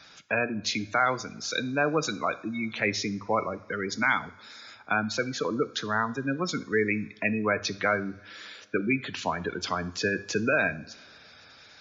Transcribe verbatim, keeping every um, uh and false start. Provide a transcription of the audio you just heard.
early two thousands, and there wasn't like the U K scene quite like there is now. Um, so we sort of looked around, and there wasn't really anywhere to go that we could find at the time to, to learn.